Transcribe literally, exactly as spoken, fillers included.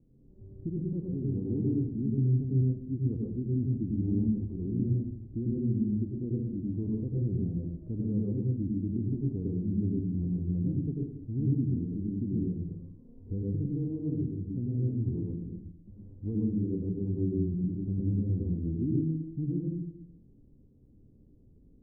Пересказ разговора связывался из восточных регионов Украины с первым министром российского поражения, когда власти еще допускают независимых журналистов в лабиринты телевизоров. Часть разговора записана на сбросе. Валерий работал военным корреспондентом в Москве,